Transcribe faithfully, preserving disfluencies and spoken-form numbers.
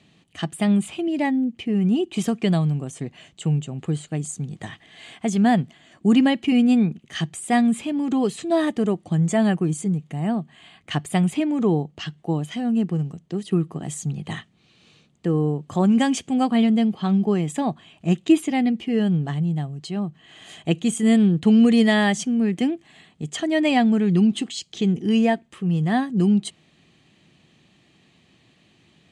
값상샘이란 표현이 뒤섞여 나오는 것을 종종 볼 수가 있습니다. 하지만 우리말 표현인 값상샘으로 순화하도록 권장하고 있으니까요. 값상샘으로 바꿔 사용해 보는 것도 좋을 것 같습니다. 또 건강식품과 관련된 광고에서 엑기스라는 표현 많이 나오죠. 엑기스는 동물이나 식물 등 천연의 약물을 농축시킨 의약품이나 농축